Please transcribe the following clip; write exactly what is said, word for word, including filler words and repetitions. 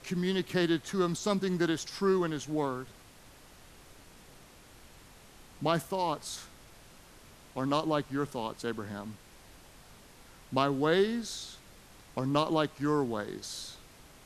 communicated to him something that is true in his word. My thoughts are not like your thoughts, Abraham. My ways are not like your ways,